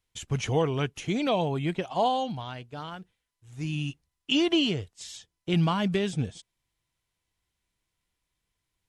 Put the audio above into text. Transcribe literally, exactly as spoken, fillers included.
But you're Latino. You can, oh, my God. The idiots in my business.